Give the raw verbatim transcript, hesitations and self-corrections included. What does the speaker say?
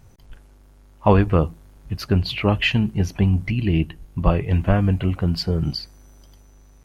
However, its construction is being delayed by environmental concerns.